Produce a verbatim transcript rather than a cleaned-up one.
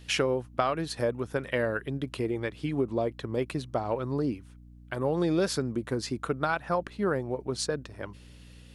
Shove bowed his head with an air indicating that he would like to make his bow and leave, and only listened because he could not help hearing what was said to him.